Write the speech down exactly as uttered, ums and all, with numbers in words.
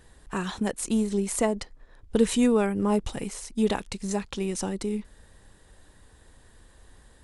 Ah, that's easily said, but if you were in my place, you'd act exactly as I do.